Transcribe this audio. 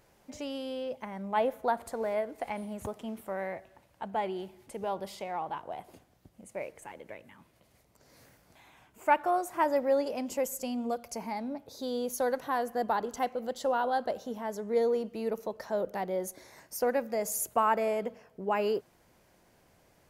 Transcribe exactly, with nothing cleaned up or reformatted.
And life left to live, and he's looking for a buddy to be able to share all that with. He's very excited right now. Freckles has a really interesting look to him. He sort of has the body type of a Chihuahua, but he has a really beautiful coat that is sort of this spotted white.